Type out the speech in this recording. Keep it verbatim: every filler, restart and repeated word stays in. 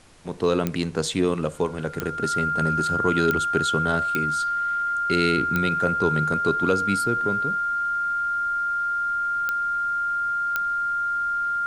como toda la ambientación, la forma en la que representan el desarrollo de los personajes. Eh, me encantó, me encantó. ¿Tú la has visto de pronto?